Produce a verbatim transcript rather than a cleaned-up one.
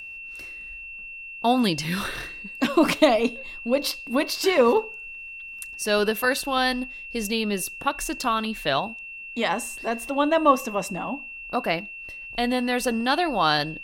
Only two. Okay. Which which two? So the first one, his name is Punxsutawney Phil. Yes, that's the one that most of us know. Okay. And then there's another one